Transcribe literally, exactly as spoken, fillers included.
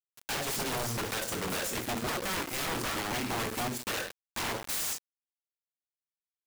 actually was the best of the best. If you look on Amazon, we do a things that